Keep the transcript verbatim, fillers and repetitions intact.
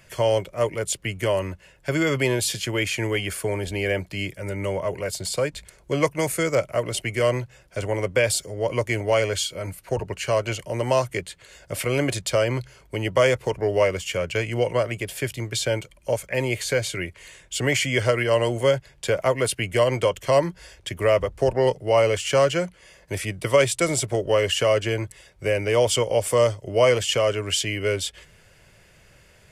called Outlets Be Gone. Have you ever been in a situation where your phone is near empty and there are no outlets in sight? Well, look no further. Outlets Be Gone has one of the best looking wireless and portable chargers on the market. And for a limited time, when you buy a portable wireless charger, you automatically get fifteen percent off any accessory. So make sure you hurry on over to outlets be gone dot com to grab a portable wireless charger. And if your device doesn't support wireless charging, then they also offer wireless charger receivers.